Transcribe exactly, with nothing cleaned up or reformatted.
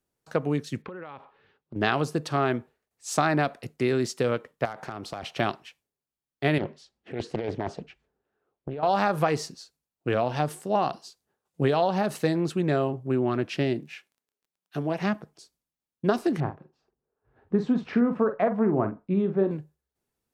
couple of weeks, you put it off. Now is the time. Sign up at dailystoic.com slash challenge. Anyways, here's today's message. We all have vices. We all have flaws. We all have things we know we want to change. And what happens? Nothing happens. This was true for everyone, even